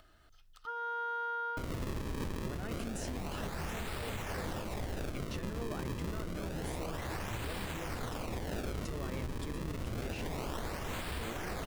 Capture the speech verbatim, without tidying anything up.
When I conceive hypothetical, in general I do not know the thing until I am given the condition.